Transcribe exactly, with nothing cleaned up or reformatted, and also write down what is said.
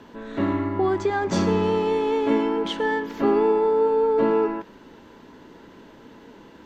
我将青春付